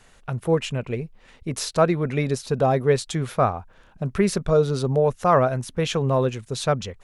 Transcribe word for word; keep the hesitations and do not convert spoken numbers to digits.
Unfortunately, its study would lead us to digress too far and presupposes a more thorough and special knowledge of the subject.